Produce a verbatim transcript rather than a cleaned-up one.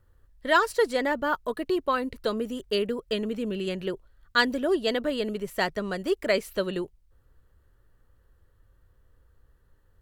రాష్ట్ర జనాభా ఒకటి పాయింట్ తొమ్మిది ఏడు ఎనిమిది మిలియన్లు, అందులో ఎనభై ఎనిమిది శాతం మంది క్రైస్తవులు.